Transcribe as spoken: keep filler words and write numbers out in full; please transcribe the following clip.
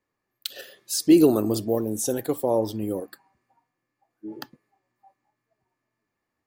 Spiegelman was born in Seneca Falls, New York.